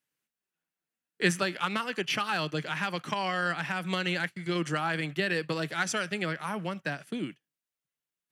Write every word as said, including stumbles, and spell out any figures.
It's like, I'm not like a child. Like I have a car, I have money, I could go drive and get it. But like I started thinking like, I want that food.